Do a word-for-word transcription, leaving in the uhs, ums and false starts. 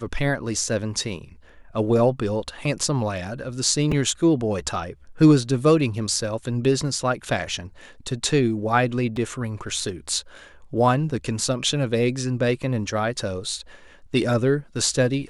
apparently seventeen, a well-built, handsome lad of the senior schoolboy type who was devoting himself in businesslike fashion to two widely differing pursuits, one the consumption of eggs and bacon and dry toast, the other the study